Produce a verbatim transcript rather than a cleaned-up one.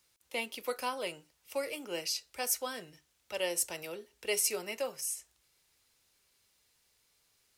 Thank you for calling. For English, press one. Para español, presione dos.